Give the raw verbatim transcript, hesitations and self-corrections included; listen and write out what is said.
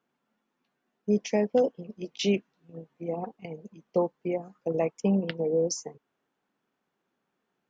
He traveled in Egypt, Nubia, and Ethiopia collecting minerals and